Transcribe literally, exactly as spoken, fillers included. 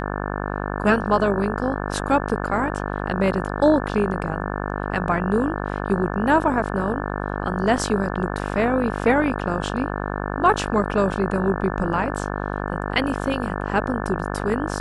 Grandmother Winkle scrubbed the cart and made it all clean again, and by noon you would never have known, unless you had looked very, very closely, much more closely than would be polite, that anything had happened to the twins